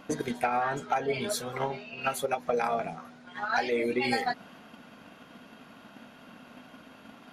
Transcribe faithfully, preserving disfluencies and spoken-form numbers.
Todos gritaban al unísono una sola palabra: ¡Alegría!